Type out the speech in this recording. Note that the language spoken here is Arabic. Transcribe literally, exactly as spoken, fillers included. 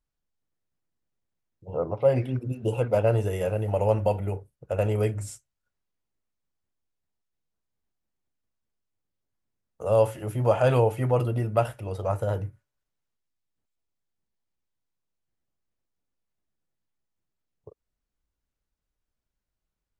والله الراي الجيل الجديد بيحب اغاني زي اغاني مروان بابلو، اغاني ويجز. اه، في في بقى حلو، وفي برضه دي البخت لو سمعتها دي.